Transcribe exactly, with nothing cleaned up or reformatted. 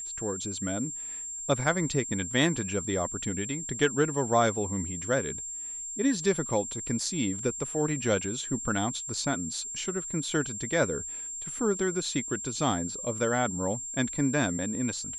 towards his men of having taken advantage of the opportunity to get rid of a rival whom he dreaded, it is difficult to conceive that the forty judges who pronounced the sentence should have concerted together to further the secret designs of their admiral and condemn an innocent